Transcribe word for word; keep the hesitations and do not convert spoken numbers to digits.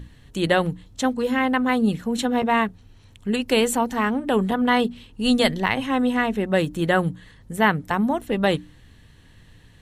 tỷ đồng trong quý hai năm hai nghìn không trăm hai mươi ba. Lũy kế sáu tháng đầu năm nay ghi nhận lãi hai mươi hai phẩy bảy tỷ đồng, giảm tám mươi mốt phẩy bảy